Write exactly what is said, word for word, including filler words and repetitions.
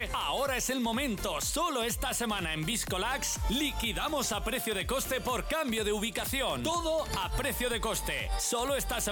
Ahora es el momento, solo esta semana en Viscolax liquidamos a precio de coste por cambio de ubicación. Todo a precio de coste, solo esta semana.